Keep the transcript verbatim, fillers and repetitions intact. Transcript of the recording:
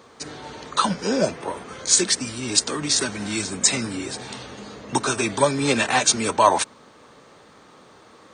Come on, bro. sixty years, thirty-seven years, and ten years. Because they brung me in and asked me about a